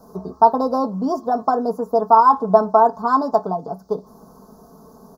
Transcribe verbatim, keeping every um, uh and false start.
पकड़े गए बीस डंपर में से सिर्फ आठ डंपर थाने तक लाए जा सके।